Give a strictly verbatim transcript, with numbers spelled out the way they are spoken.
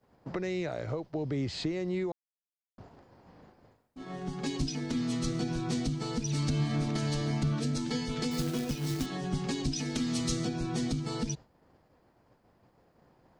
I hope we'll be seeing you.